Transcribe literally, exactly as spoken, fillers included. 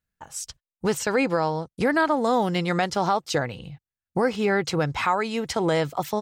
With Cerebral, you're not alone in your mental health journey. We're here to empower you to live a full